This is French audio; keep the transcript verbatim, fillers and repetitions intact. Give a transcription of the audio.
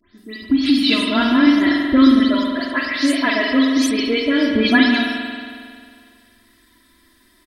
Disposition romane donne donc accès à la quantité d'états des magnons.